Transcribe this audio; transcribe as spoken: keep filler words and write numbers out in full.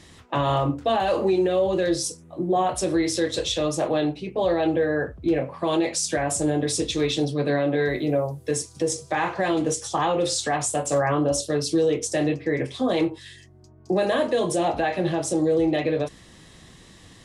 Um, but we know there's lots of research that shows that when people are under, you know, chronic stress and under situations where they're under, you know, this, this background, this cloud of stress that's around us for this really extended period of time, when that builds up, that can have some really negative effects.